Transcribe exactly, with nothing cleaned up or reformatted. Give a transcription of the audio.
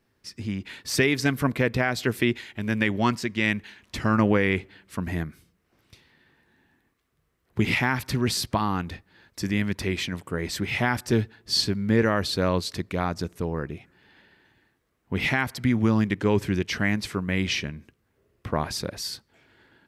He saves them from catastrophe, and then they once again turn away from him. We have to respond to the invitation of grace. We have to submit ourselves to God's authority. We have to be willing to go through the transformation process.